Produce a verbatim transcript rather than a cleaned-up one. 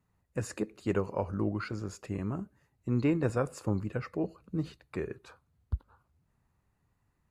Es gibt jedoch auch logische Systeme, in denen der Satz vom Widerspruch nicht gilt.